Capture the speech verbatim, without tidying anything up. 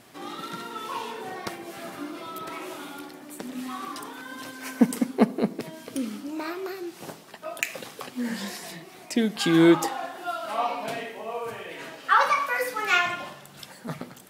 Too cute. I was the first one out.